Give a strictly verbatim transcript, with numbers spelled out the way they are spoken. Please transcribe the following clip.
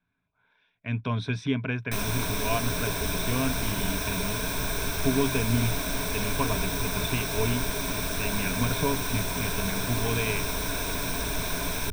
Entonces siempre tenemos un jugo a nuestra disposición y tenemos jugos de mil, de mil formas. De, de por sí, hoy en mi almuerzo me, me tomé un jugo de